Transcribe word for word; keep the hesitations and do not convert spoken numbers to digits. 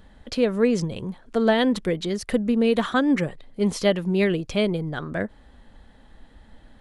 of reasoning, the land bridges could be made a hundred instead of merely ten in number.